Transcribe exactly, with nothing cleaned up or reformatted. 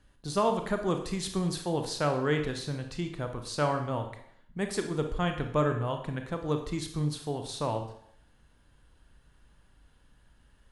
Dissolve a couple of teaspoons full of saleratus in a teacup of sour milk. Mix it with a pint of buttermilk and a couple of teaspoons full of salt.